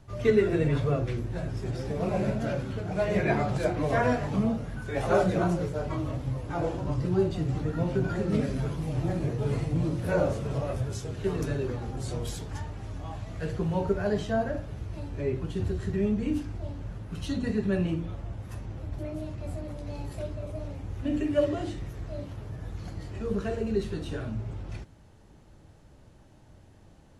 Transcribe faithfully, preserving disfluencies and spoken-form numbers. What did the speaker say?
Killing the name is well. عندكم موقف على الشارع؟ اي وش انت تخدمين بيه؟ وش انت تتمنين؟ اتمنى كسر السيدة زينب من كل قلبك؟ اي شوفي خلي اقول لك فد شيء عنه.